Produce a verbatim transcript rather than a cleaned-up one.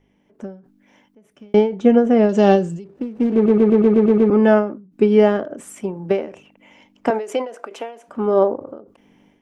To es que yo no sé, o sea, es difícil una vida sin ver. En cambio, sin escuchar es como